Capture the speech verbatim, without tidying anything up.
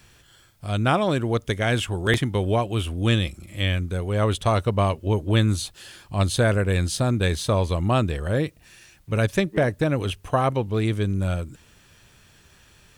uh, not only to what the guys were racing, but what was winning. And uh, we always talk about what wins on Saturday and Sunday sells on Monday, right? But I think back then it was probably even uh,